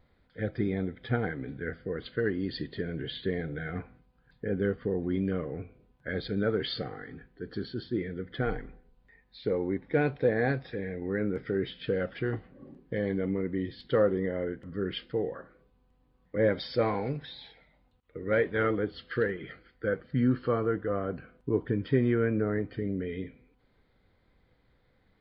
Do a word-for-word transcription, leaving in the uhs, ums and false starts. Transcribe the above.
at the end of time, and therefore it's very easy to understand now, and therefore we know as another sign that this is the end of time. So we've got that, and we're in the first chapter, and I'm going to be starting out at verse four. We have songs, but right now let's pray that you, Father God, will continue anointing me